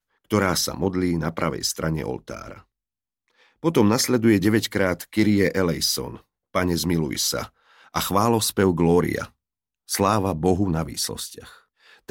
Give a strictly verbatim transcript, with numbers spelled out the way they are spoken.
ktorá sa modlí na pravej strane oltára. Potom nasleduje deväťkrát Kyrie eleison, Pane zmiluj sa, a chválospev Glória, sláva Bohu na výsostiach.